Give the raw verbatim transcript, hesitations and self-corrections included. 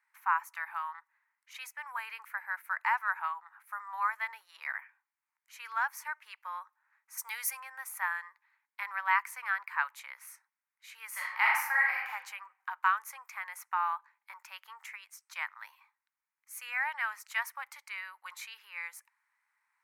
foster home. She's been waiting for her forever home for more than a year. She loves her people, snoozing in the sun, and relaxing on couches. She is an expert at catching a bouncing tennis ball and taking treats gently. Sierra knows just what to do when she hears